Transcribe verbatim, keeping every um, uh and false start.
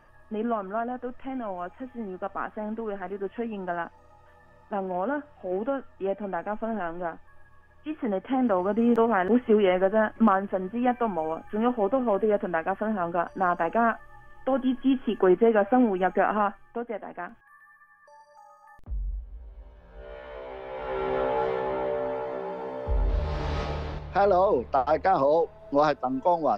你耐唔耐咧都聽到我七線魚嘅把聲都會喺呢度出現噶啦。嗱，我咧好多嘢同大家分享噶。之前你聽到嗰啲都係好少嘢嘅啫，萬分之一都冇啊！仲有好多好多嘢同大家分享噶。嗱，大家多啲支持櫃姐嘅生活日腳哈，多謝大家。Hello， 大家好，我係鄧光雲。